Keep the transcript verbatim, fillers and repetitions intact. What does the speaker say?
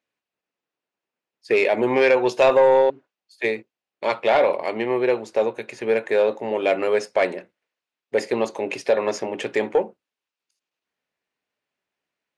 Sí, a mí me hubiera gustado sí. Ah, claro, a mí me hubiera gustado que aquí se hubiera quedado como la Nueva España. ¿Ves que nos conquistaron hace mucho tiempo?